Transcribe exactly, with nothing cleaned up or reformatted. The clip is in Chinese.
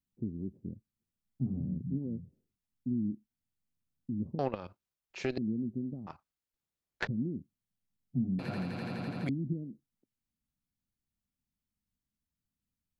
是如此。嗯，因为你以后呢，随着年龄增大，肯定，嗯，明天